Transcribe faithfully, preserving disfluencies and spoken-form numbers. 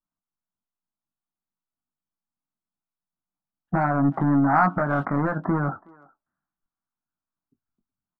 Claro, entiendo. Ah, pero qué divertido.